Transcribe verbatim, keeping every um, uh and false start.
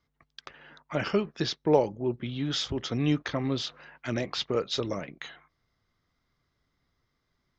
I hope this blog will be useful to newcomers and experts alike.